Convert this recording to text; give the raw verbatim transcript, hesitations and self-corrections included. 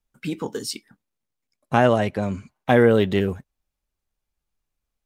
people this year. I like them. I really do.